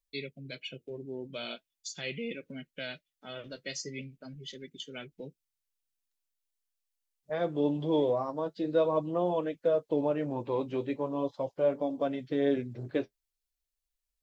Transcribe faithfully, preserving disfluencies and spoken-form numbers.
এরকম ব্যবসা করব বা সাইডে এরকম একটা আলাদা প্যাসিভ ইনকাম হিসেবে কিছু রাখবো। হ্যাঁ বন্ধু, আমার চিন্তা ভাবনাও অনেকটা তোমারই মতো। যদি কোনো সফটওয়্যার কোম্পানিতে ঢুকে